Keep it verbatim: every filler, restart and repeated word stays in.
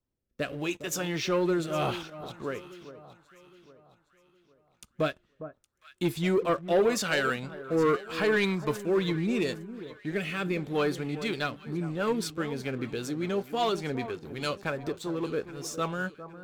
That weight that's on your shoulders, oh, it was great. But if you are always hiring or hiring before you need it, you're going to have the employees when you do. Now, we know spring is going to be busy. We know fall is going to be busy. We know it kind of dips a little bit in the summer.